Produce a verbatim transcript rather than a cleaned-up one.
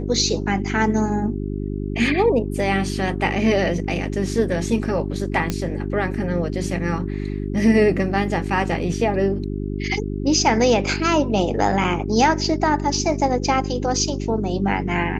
不喜欢他呢？哎，你这样说的，哎呀，真是的，幸亏我不是单身啊，不然可能我就想要呃跟班长发展一下喽。你想的也太美了啦！你要知道他现在的家庭多幸福美满啊！